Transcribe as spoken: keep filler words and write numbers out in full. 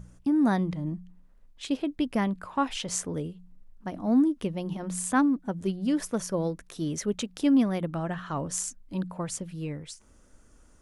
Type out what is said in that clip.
In London, she had begun cautiously by only giving him some of the useless old keys which accumulate about a house in course of years.